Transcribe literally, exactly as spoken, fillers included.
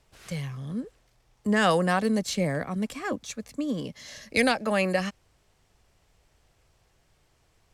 Down? No, not in the chair, on the couch with me. You're not going to...